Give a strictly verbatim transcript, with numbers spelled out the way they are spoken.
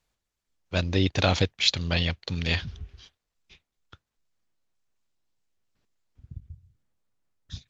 Ben de itiraf etmiştim ben yaptım diye.